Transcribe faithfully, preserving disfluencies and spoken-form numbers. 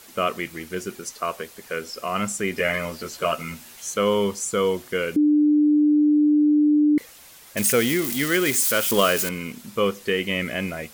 thought we'd revisit this topic because honestly, Daniel's just gotten so, so good. And so you, you really specialize in both day game and night